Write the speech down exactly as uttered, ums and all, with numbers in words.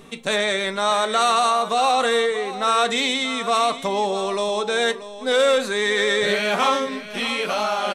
Te na lavare na diva tolo de neze.